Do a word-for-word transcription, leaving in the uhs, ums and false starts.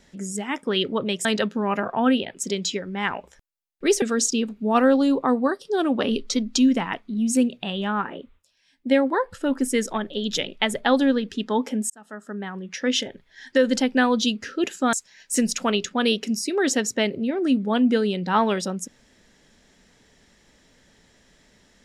exactly what makes find a broader audience into your mouth. Researchers at the University of Waterloo are working on a way to do that using A I. Their work focuses on aging, as elderly people can suffer from malnutrition. Though the technology could fund, since twenty twenty, consumers have spent nearly one billion dollars on